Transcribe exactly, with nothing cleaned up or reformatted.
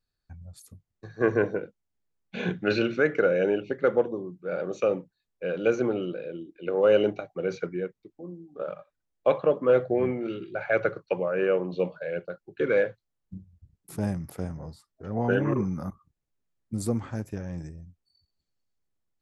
يعني يا اسطى. مش الفكرة، يعني الفكرة برضو بيبقى مثلا آه، لازم ال- ال- الهواية اللي انت هتمارسها ديت تكون آه، أقرب ما يكون لحياتك الطبيعية ونظام حياتك وكده يعني. فاهم فاهم قصدك، هو فاهمني؟ عموما نظام حياتي عادي يعني.